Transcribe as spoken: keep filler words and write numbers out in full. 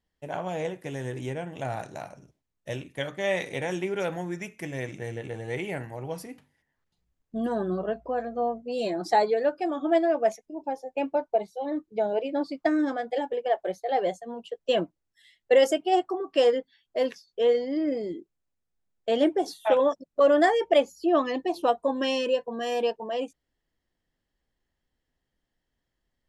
Esperaba él que le leyeran la, la, el, creo que era el libro de Moby Dick que le, le, le- le leían o algo así. No, no recuerdo bien. O sea, yo lo que más o menos lo que pasa es que fue hace tiempo, por eso yo ahorita no soy tan amante de las películas, pero esa la vi hace mucho tiempo. Pero ese que es como que él, él, él, él empezó, por una depresión, él empezó a comer y a comer y a comer, y